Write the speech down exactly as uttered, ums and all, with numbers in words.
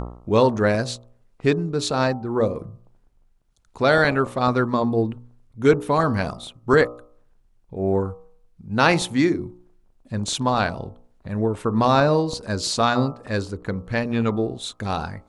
well-dressed, hidden beside the road. Clara and her father mumbled, "Good farmhouse, brick," or "Nice view," and smiled, and were for miles as silent as the companionable sky.